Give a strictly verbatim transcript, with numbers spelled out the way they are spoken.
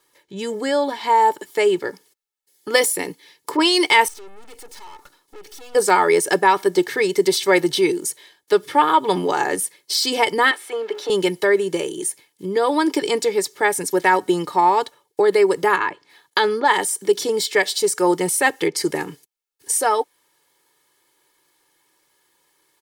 You will have favor. Listen, Queen Esther needed to talk with King Ahasuerus about the decree to destroy the Jews. The problem was she had not seen the king in thirty days. No one could enter his presence without being called, or they would die, unless the king stretched his golden scepter to them. So